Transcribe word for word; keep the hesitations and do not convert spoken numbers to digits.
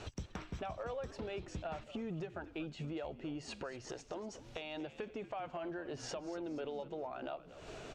Now, Ehrlichs makes a few different H V L P spray systems, and the fifty-five hundred is somewhere in the middle of the lineup.